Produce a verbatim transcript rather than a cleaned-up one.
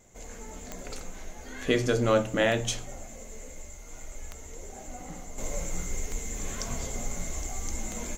Face does not match.